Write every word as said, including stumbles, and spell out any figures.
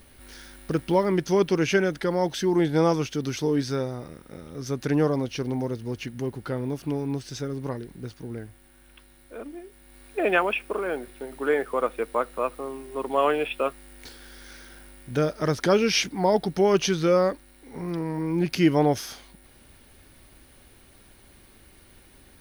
Предполагам и твоето решение така малко сигурно изненадващо е дошло и за, за треньора на Черноморец Балчик Бойко Каменов, но, но сте се разбрали без проблеми. Ами, не, нямаше проблеми. Големи хора все пак, това са нормални неща. Да разкажеш малко повече за м- Ники Иванов.